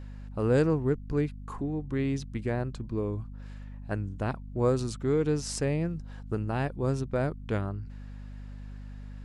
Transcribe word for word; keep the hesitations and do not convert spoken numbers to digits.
A little ripply, cool breeze began to blow, and that was as good as saying the night was about done.